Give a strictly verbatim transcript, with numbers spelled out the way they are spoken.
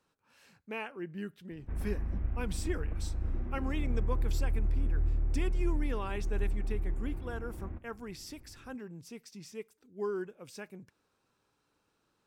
Matt rebuked me. Finn, I'm serious. I'm reading the book of Second Peter. Did you realize that if you take a Greek letter from every six hundred sixty-sixth word of Second Peter,